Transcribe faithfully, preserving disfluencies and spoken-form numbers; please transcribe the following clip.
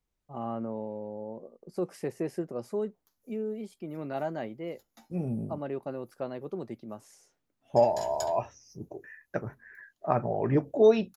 あの即節制するとかそういう意識にもならないで、うん、あまりお金を使わないこともできます。はあ、すごい。だからあの旅行行っ